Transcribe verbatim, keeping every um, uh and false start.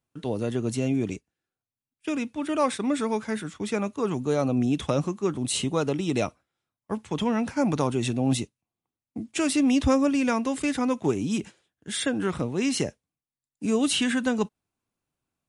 躲在这个监狱里。这里不知道什么时候开始出现了各种各样的谜团和各种奇怪的力量，而普通人看不到这些东西。这些谜团和力量都非常的诡异，甚至很危险。尤其是那个